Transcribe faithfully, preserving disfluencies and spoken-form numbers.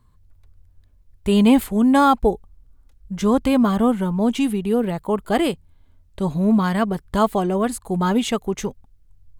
તેને ફોન ન આપો. જો તે મારો રમૂજી વીડિયો રેકોર્ડ કરે, તો હું મારા બધા ફોલોઅર્સ ગુમાવી શકું છું.